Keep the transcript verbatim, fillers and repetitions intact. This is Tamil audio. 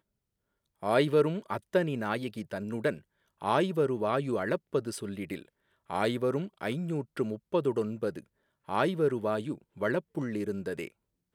ஆய்வரும் அத்தனி நாயகி தன்னுடன் ஆய்வரு வாயு அளப்பது சொல்லிடில் ஆய்வரும் ஐஞ்நூற்று முப்பதொடொன்பது ஆய்வரு வாயு வளப்புள் ளிருந்ததே.